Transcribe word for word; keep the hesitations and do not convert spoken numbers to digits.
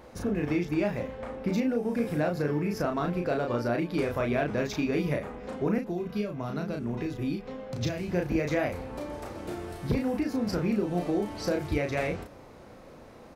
को निर्देश दिया है कि जिन लोगों के खिलाफ जरूरी सामान की कालाबाजारी की एफ आई आर दर्ज की गई है उन्हें कोर्ट की अवमानना का नोटिस भी जारी कर दिया जाए। ये नोटिस उन सभी लोगों को सर्व किया जाए